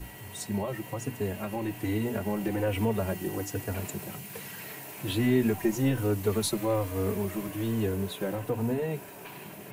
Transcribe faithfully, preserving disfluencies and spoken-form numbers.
six mois, je crois, c'était avant l'été, avant le déménagement de la radio, et cetera, et cetera. J'ai le plaisir de recevoir aujourd'hui M. Alain Tornet,